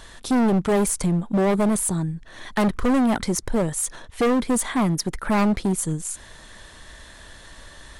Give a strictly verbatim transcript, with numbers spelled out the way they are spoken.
King embraced him more than a son, and pulling out his purse, filled his hands with crown pieces.